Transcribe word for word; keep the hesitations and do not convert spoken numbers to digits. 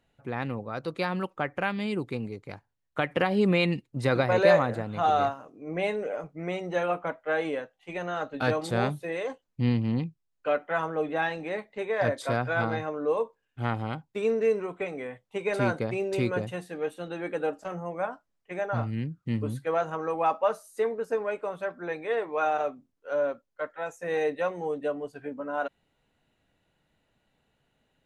Plan होगा तो क्या हम लोग कटरा में ही रुकेंगे क्या? कटरा ही मेन तो जगह है पहले, क्या वहां जाने के लिए? हाँ, मेन मेन जगह कटरा ही है, ठीक है ना। तो अच्छा। जम्मू से हम्म हम्म। कटरा हम लोग जाएंगे, ठीक है। अच्छा कटरा हाँ। में हम लोग हाँ हाँ। तीन दिन रुकेंगे, ठीक है ना। ठीक है तीन दिन में ठीक है। अच्छे से वैष्णो देवी का दर्शन होगा, ठीक है ना। हम्म हम्म। उसके बाद हम लोग वापस सेम टू सेम वही कॉन्सेप्ट लेंगे, वा- अ, कटरा से जम्मू, जम्मू से फिर बनारस।